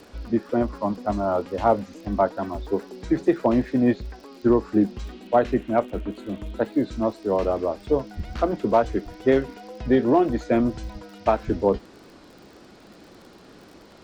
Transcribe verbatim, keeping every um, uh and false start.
different front cameras. They have December camera. So fifty for Infinix Zero Flip, why take me up thirty-two? thirty-two is not still all that bad. So coming to battery, they they run the same battery, but